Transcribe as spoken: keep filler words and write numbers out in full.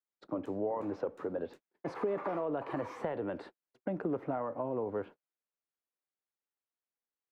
It's going to warm this up for a minute. Scrape on all that kind of sediment. Sprinkle the flour all over it.